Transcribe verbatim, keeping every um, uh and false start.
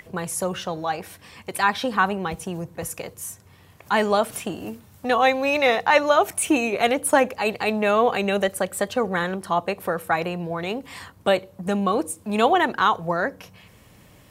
my social life. It's actually having my tea with biscuits. I love tea. No, I mean it. I love tea. And it's like, I, I know, I know that's like such a random topic for a Friday morning, but the most, you know, when I'm at work